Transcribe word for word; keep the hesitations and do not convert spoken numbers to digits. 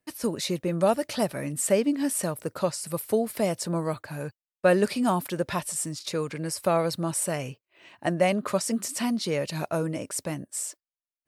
I thought she had been rather clever in saving herself the cost of a full fare to Morocco by looking after the Pattersons' children as far as Marseille, and then crossing to Tangier at her own expense.